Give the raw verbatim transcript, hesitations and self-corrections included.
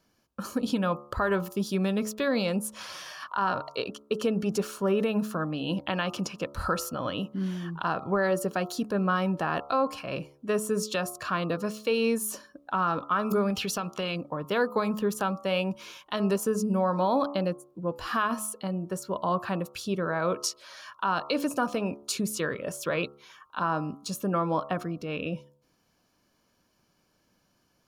you know, part of the human experience, uh, it, it can be deflating for me and I can take it personally. Mm. Uh, whereas if I keep in mind that, okay, this is just kind of a phase, uh, I'm going through something or they're going through something, and this is normal and it will pass and this will all kind of peter out. Uh, if it's nothing too serious, right? Um, just the normal everyday